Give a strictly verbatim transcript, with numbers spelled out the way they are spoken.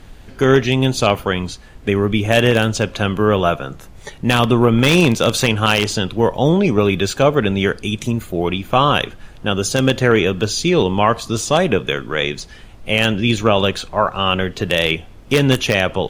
scourging and sufferings, they were beheaded on September eleventh. Now, the remains of Saint Hyacinth were only really discovered in the year eighteen forty-five. Now, the cemetery of Basile marks the site of their graves, and these relics are honored today in the chapel